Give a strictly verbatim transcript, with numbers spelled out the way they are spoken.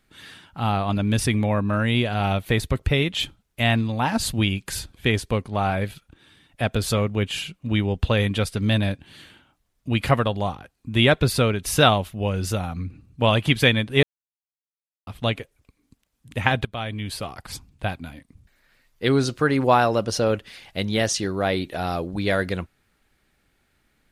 uh, on the Missing Maura Murray uh, Facebook page. And last week's Facebook Live episode, which we will play in just a minute, we covered a lot. The episode itself was, um, well, I keep saying it, it like had to buy new socks that night. It was a pretty wild episode, and yes, you're right. Uh, we are going to